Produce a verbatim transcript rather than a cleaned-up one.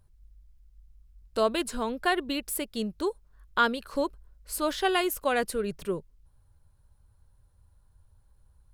তবে ঝঙ্কার বিটসে কিন্তু আমি খুব সোশ্যালাইজ করা চরিত্র